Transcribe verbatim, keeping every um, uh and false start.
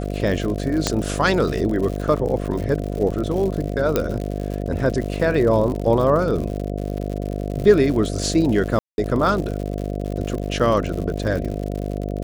casualties, and finally we were cut off from headquarters altogether and had to carry on on our own. Billy was the senior company commander and took charge of the battalion.